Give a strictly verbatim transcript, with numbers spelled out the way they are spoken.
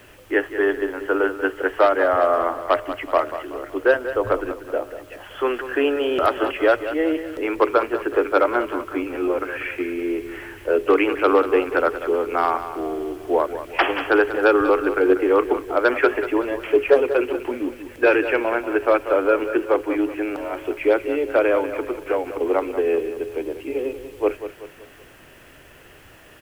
este, bineînțeles, de stresarea participanților, studenți sau cadre didactice. Sunt câinii asociației, important este temperamentul câinilor și dorința lor de a interacționa cu, cu oameni. Bineînțeles, nivelul lor de pregătire. Oricum, avem și o sesiune specială pentru puiuți, deoarece în momentul de față avem câțiva puiuți în asociație care au început deja un program de, de pregătire.